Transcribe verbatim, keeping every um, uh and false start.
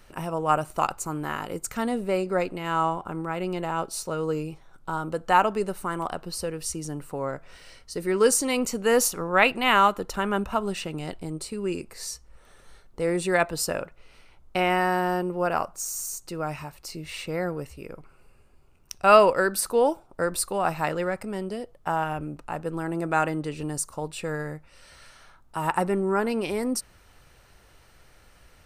I have a lot of thoughts on that. It's kind of vague right now. I'm writing it out slowly, um, but that'll be the final episode of season four. So if you're listening to this right now, at the time I'm publishing it, in two weeks, there's your episode. And what else do I have to share with you? Oh, Herb School. Herb School, I highly recommend it. Um, I've been learning about indigenous culture. Uh, I've been running into